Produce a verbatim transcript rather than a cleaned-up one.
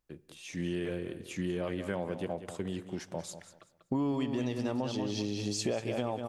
Tu es, tu es arrivé, on va dire, en premier coup, je pense. Oui, oui, oui, bien évidemment, j'y j'y- j'y suis arrivé en